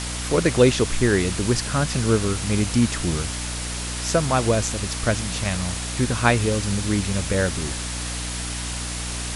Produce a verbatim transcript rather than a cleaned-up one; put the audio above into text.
Before the glacial period, the Wisconsin River made a detour, some miles west of its present channel, through the high hills in the region of Baraboo.